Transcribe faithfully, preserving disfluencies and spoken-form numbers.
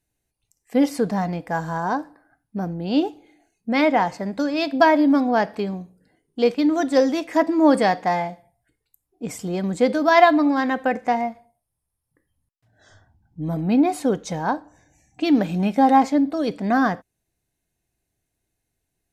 फिर सुधा ने कहा, मम्मी मैं राशन तो एक बार ही मंगवाती हूँ, लेकिन वो जल्दी ख़त्म हो जाता है, इसलिए मुझे दोबारा मंगवाना पड़ता है। मम्मी ने सोचा कि महीने का राशन तो इतना आता